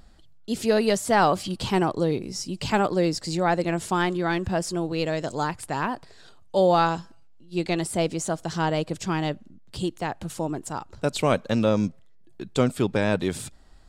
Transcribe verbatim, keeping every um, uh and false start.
if you're yourself, you cannot lose. You cannot lose because you're either going to find your own personal weirdo that likes that, or you're going to save yourself the heartache of trying to keep that performance up. That's right. And um, don't feel bad if